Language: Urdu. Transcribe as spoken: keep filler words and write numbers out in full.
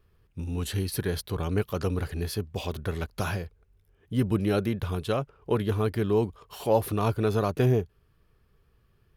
مجھے اس ریستوراں میں قدم رکھنے سے بہت ڈر لگتا ہے۔ یہ بنیادی ڈھانچہ اور یہاں کے لوگ خوفناک نظر آتے ہیں۔